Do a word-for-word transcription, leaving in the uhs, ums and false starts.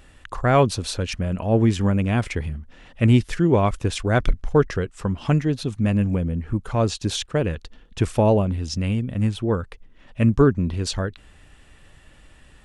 crowds of such men always running after him, and he threw off this rapid portrait from hundreds of men and women who caused discredit to fall on his name and his work, and burdened his heart.